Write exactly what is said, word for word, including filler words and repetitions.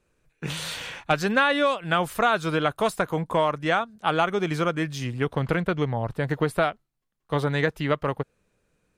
A gennaio, naufragio della Costa Concordia al largo dell'isola del Giglio con trentadue morti. Anche questa cosa negativa, però